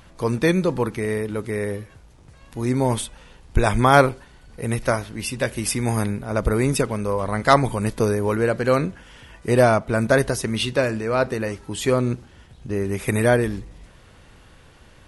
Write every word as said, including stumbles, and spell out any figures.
contento porque lo que pudimos plasmar en estas visitas que hicimos en, a la provincia cuando arrancamos con esto de volver a Perón, era plantar esta semillita del debate, la discusión, de, de generar el